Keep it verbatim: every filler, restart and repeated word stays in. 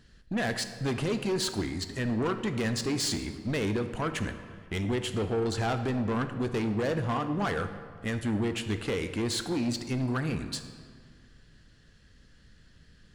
Next, the cake is squeezed and worked against a sieve made of parchment, in which the holes have been burnt with a red-hot wire, and through which the cake is squeezed in grains.